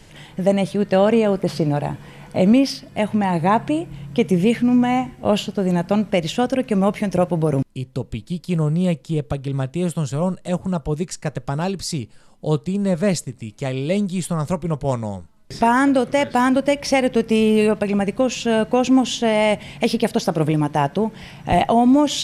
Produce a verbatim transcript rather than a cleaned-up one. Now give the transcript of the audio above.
Δεν έχει ούτε όρια ούτε σύνορα. Εμείς έχουμε αγάπη και τη δείχνουμε όσο το δυνατόν περισσότερο και με όποιον τρόπο μπορούμε. Η τοπική κοινωνία και οι επαγγελματίες των Σερών έχουν αποδείξει κατ' επανάληψη ότι είναι ευαίσθητοι και αλληλέγγυοι στον ανθρώπινο πόνο. Πάντοτε, πάντοτε, ξέρετε ότι ο επαγγελματικός κόσμος ε, έχει και αυτό τα προβλήματά του. Ε, όμως